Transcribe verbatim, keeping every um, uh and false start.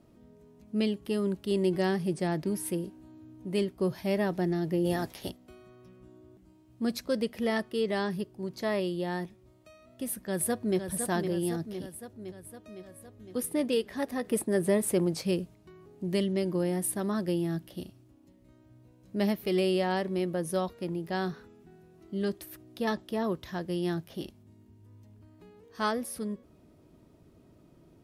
मिलके उनकी निगाह जादू से दिल को हैरा बना गई आंखें। मुझको दिखला के राह कूचा ए यार, किस गजब में फंसा गई आंखें। उसने देखा था किस नजर से मुझे, दिल में गोया समा गई आंखें। महफिले यार में बज़ौक़ निगाह, लुत्फ क्या क्या उठा गई आंखें। हाल सुन